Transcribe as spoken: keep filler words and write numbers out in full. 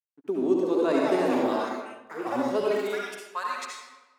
ಓದ್ಕೋತಾ ಇದ್ದೆ ಅಲ್ವಾ ಅಂಥದ್ರಲ್ಲಿ ಪರೀಕ್ಷೆ